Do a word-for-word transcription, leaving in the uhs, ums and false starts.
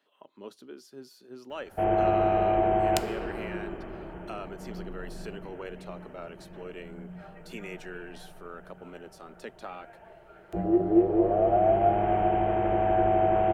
most of his his, his life. Um, and on the other hand, um, it seems like a very cynical way to talk about exploiting teenagers for a couple minutes on TikTok.